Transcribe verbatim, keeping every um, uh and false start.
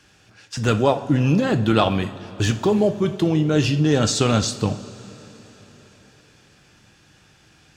c'est d'avoir une aide de l'armée. Parce que comment peut-on imaginer un seul instant